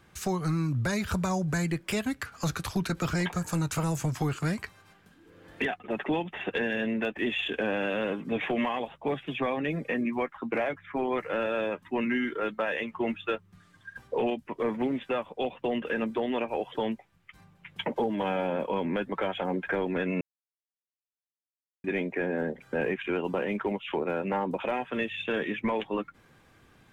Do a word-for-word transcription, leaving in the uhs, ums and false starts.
voor een bijgebouw bij de kerk, als ik het goed heb begrepen van het verhaal van vorige week? Ja, dat klopt. En dat is uh, de voormalige kosterswoning. En die wordt gebruikt voor, uh, voor nu uh, bijeenkomsten op uh, woensdagochtend en op donderdagochtend. Om, uh, om met elkaar samen te komen en drinken. Uh, eventueel bijeenkomst voor uh, na een begrafenis uh, is mogelijk.